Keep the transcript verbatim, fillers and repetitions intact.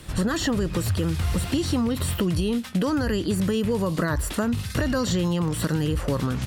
В нашем выпуске «Успехи мультстудии. Доноры из боевого братства. Продолжение мусорной реформы».